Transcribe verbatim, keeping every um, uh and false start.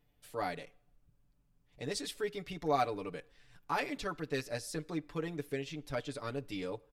Friday. And this is freaking people out a little bit. I interpret this as simply putting the finishing touches on a deal